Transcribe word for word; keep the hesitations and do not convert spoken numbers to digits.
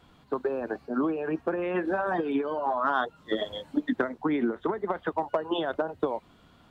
bene, lui è in ripresa e io anche, quindi tranquillo. Se vuoi ti faccio compagnia, tanto